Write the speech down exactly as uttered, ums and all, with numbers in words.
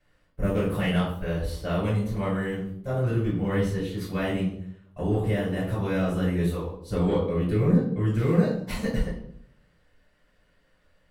but I've got to clean up first. So I went into my room, done a little bit more research, just waiting. I walk out of there a couple of hours later, he goes, oh, so what, are we doing it? Are we doing it?